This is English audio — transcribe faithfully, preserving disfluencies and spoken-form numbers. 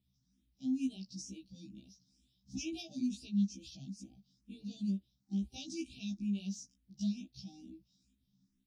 And we like to say greatness. Find out what your signature strengths are. You can go to authentic happiness dot com